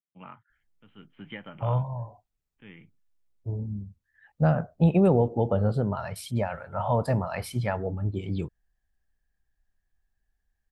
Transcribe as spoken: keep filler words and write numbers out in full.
啦，就是直接的拿。哦，对。嗯，那因因为我我本身是马来西亚人，然后在马来西亚我们也有